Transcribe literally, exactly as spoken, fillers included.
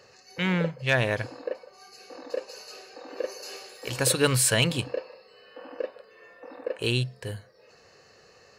Hum, já era. Ele tá sugando sangue? Eita.